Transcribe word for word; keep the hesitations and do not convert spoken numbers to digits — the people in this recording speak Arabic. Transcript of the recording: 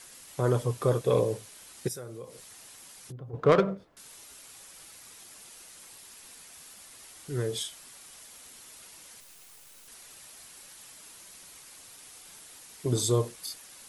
انا فكرت اه. اسأل بقى. انت فكرت؟ ماشي. بالظبط.